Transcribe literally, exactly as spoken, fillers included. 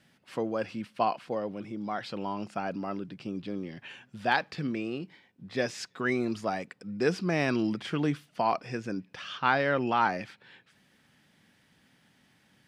for what he fought for when he marched alongside Martin Luther King Junior That, to me, just screams like this man literally fought his entire life